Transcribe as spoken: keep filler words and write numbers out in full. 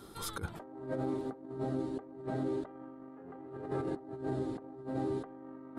Пускай.